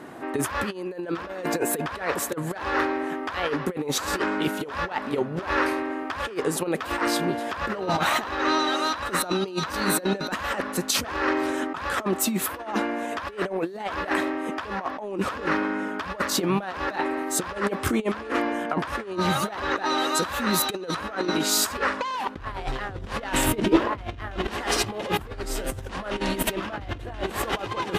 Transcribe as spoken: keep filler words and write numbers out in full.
There's been an emergence of gangster rap. I ain't bringing shit, if you're whack, you're whack. Haters wanna catch me, blow my hat, cause I made G's I never had to trap. I come too far, they don't like that. In my own hood, watching my back. So when you're praying me, I'm praying you right back. So who's gonna run this shit? I am Gas City, I am cash motivations. Money is in my plan, so I got the